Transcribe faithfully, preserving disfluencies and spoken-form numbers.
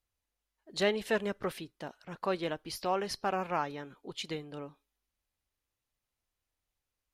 Jennifer ne approfitta, raccoglie la pistola e spara a Ryan, uccidendolo.